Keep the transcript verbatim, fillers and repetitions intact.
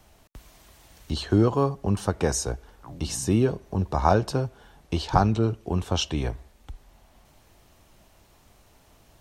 Ich höre und vergesse, ich sehe und behalte, ich handle und verstehe.